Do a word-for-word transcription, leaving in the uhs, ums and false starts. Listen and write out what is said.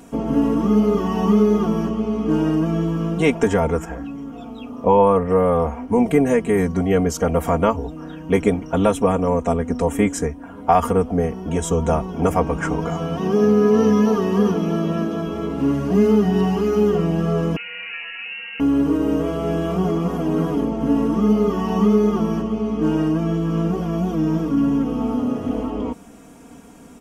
ये एक तिजारत है और मुमकिन है कि दुनिया में इसका नफ़ा ना हो, लेकिन अल्लाह सुब्हानहू व तआला की तौफीक से आखिरत में ये सौदा नफ़ा बख्श होगा।